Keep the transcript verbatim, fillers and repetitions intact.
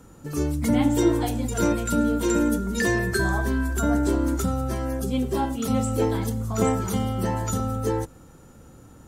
menstrual hygiene रखने के लिए जिनका पीरियड्स के टाइम खास ध्यान